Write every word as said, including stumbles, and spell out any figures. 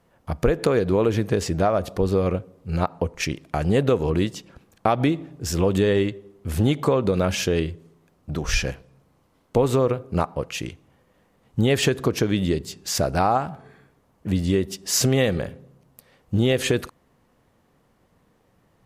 A preto je dôležité si dávať pozor na oči a nedovoliť, aby zlodej vnikol do našej duše. Pozor na oči. Nie všetko, čo vidieť sa dá, vidieť smieme. Nie všetko